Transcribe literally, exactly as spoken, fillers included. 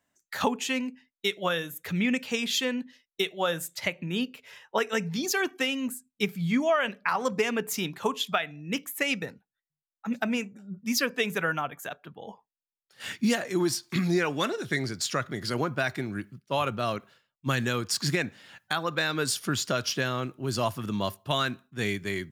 coaching, it was communication, it was technique. Like, like these are things, if you are an Alabama team coached by Nick Saban, I mean, these are things that are not acceptable. Yeah, it was, you know, one of the things that struck me, because I went back and re- thought about my notes, because again, Alabama's first touchdown was off of the muff punt. They they